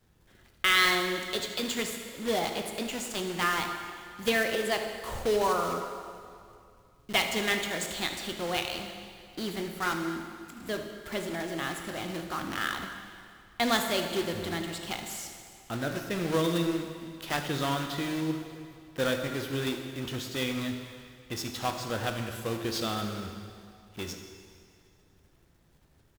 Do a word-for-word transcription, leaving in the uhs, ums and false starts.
And it's, interest, it's interesting that there is a core that Dementors can't take away, even from the prisoners in Azkaban who have gone mad, unless they do the Dementor's kiss. Another thing Rowling catches on to that I think is really interesting is he talks about having to focus on his